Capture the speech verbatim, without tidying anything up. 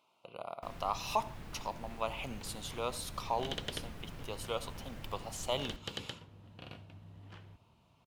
at det er hardt, at man må være hensynsløs, kald, samvittighetsløs og tenke på seg selv.